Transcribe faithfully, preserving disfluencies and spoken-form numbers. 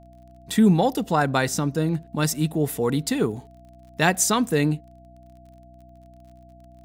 two multiplied by something must equal forty-two. That something